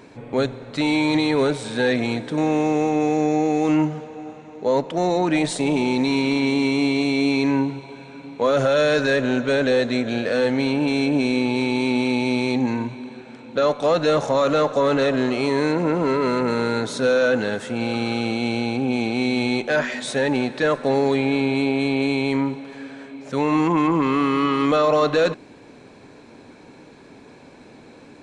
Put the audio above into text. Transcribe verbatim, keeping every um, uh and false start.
والتين والزيتون وطور سينين وهذا البلد الأمين لقد خلقنا الإنسان في أحسن تقويم ثم ردد